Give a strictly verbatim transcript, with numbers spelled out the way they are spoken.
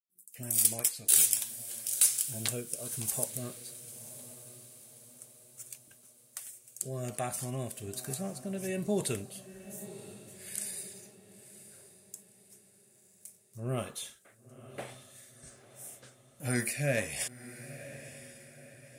playing the mic socket, and hope that I can pop that wire back on afterwards, because that's going to be important. Right. Okay.